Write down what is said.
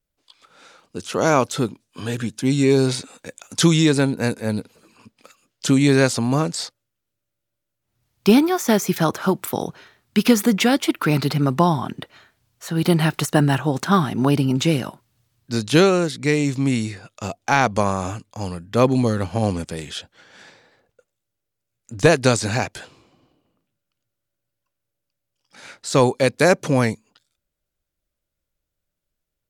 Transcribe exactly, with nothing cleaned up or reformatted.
The trial took maybe three years, two years and, and, and two years and some months. Daniel says he felt hopeful because the judge had granted him a bond, so he didn't have to spend that whole time waiting in jail. The judge gave me an I bond on a double murder home invasion. That doesn't happen. So at that point,